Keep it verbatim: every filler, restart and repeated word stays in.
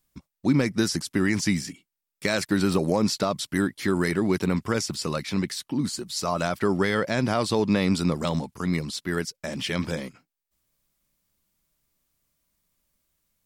we make this experience easy. Caskers is a one-stop spirit curator with an impressive selection of exclusive, sought-after, rare, and household names in the realm of premium spirits and champagne.